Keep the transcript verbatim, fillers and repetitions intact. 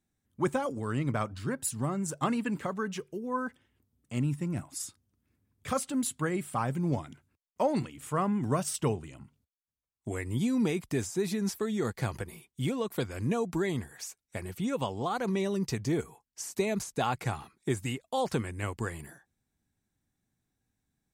without worrying about drips, runs, uneven coverage, or anything else. Custom Spray five in one. Only from Rust-Oleum. When you make decisions for your company, you look for the no-brainers. And if you have a lot of mailing to do, Stamps dot com is the ultimate no-brainer.